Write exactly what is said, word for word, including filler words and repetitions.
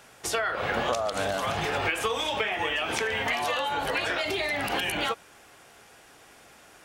Sir. No problem, man. It's a little Band-Aid. I'm sure you reach out. We've been here.